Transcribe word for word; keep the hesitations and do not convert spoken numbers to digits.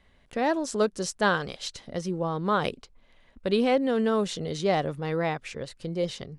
Traddles looked astonished, as he well might, but he had no notion as yet of my rapturous condition.